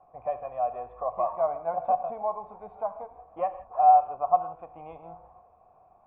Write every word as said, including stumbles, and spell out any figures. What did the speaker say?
in case any ideas crop Keep up. Keep going. There are two models of this jacket? Yes, uh, there's one hundred fifty newton